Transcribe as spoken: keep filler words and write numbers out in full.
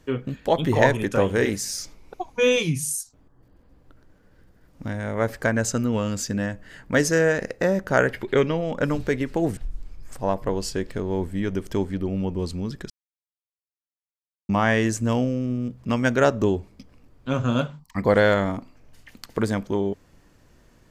Um pop rap, talvez? Talvez. É, vai ficar nessa nuance, né? Mas é, é cara, tipo, eu não, eu não peguei pra ouvir. Falar pra você que eu ouvi, eu devo ter ouvido uma ou duas músicas. Mas não, não me agradou. Uhum. Agora, por exemplo,